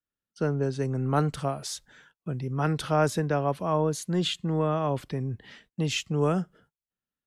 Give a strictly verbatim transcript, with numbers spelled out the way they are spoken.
sondern wir singen Mantras. Und die Mantras sind darauf aus, nicht nur auf den, nicht nur